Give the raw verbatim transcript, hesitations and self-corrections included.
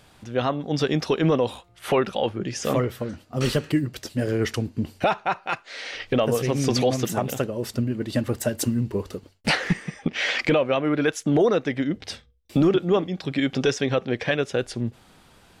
Wir haben unser Intro immer noch voll drauf, würde ich sagen. Voll, voll. Aber ich habe geübt, mehrere Stunden. Genau, aber sonst, sonst rostet man. Samstag ja. auf, damit, weil ich einfach Zeit zum Üben gebraucht habe. Genau, wir haben über die letzten Monate geübt, nur, nur am Intro geübt und deswegen hatten wir keine Zeit zum